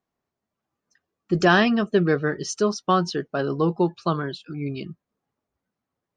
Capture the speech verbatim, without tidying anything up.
The dyeing of the river is still sponsored by the local plumbers union.